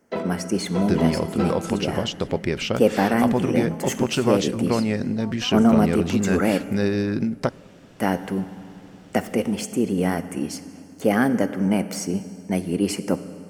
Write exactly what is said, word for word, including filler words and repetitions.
dni od, odpoczywać, to po pierwsze, a po drugie odpoczywać w gronie najbliższych, w gronie rodziny. Tak. Τα φτερνιστήριά της και άντα του νέψει να γυρίσει το